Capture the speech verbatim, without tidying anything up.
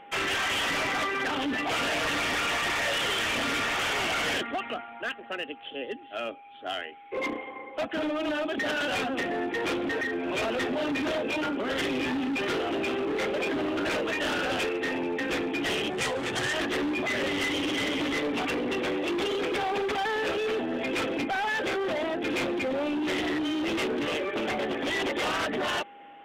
Whoopla! Not in front of the kids. Oh, sorry.